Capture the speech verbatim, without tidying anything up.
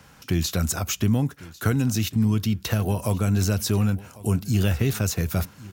Stillstandsabstimmung können sich nur die Terrororganisationen und ihre Helfershelfer